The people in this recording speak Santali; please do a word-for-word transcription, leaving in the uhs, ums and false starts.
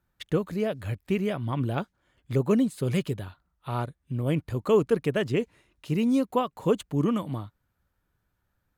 ᱥᱴᱚᱠ ᱨᱮᱭᱟᱜ ᱜᱷᱟᱹᱴᱛᱤ ᱨᱮᱭᱟᱜ ᱢᱟᱢᱞᱟ ᱞᱚᱜᱚᱱᱤᱧ ᱥᱚᱞᱦᱮ ᱠᱮᱫᱟ ᱟᱨ ᱱᱚᱣᱟᱧ ᱴᱷᱟᱹᱣᱠᱟᱹ ᱩᱛᱟᱹᱨ ᱠᱮᱫᱟ ᱡᱮ ᱠᱤᱨᱤᱧᱤᱭᱟᱹ ᱠᱚᱣᱟᱜ ᱠᱷᱚᱡ ᱯᱩᱨᱩᱱᱚᱜ ᱢᱟ ᱾